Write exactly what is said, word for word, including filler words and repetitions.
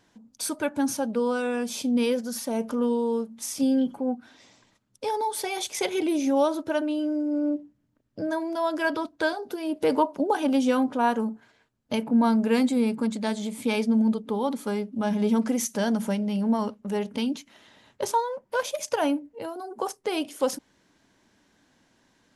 super pensador chinês do século cinco. Eu não sei, acho que ser religioso para mim não, não agradou tanto e pegou uma religião, claro, é com uma grande quantidade de fiéis no mundo todo, foi uma religião cristã, não foi nenhuma vertente. Eu só não, eu achei estranho, eu não gostei que fosse.